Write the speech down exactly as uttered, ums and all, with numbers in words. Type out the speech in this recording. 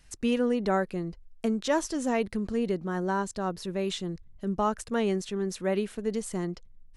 speedily darkened, and just as I had completed my last observation and boxed my instruments ready for the descent,